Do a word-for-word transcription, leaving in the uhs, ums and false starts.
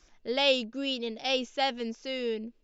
lay green in A seven soon.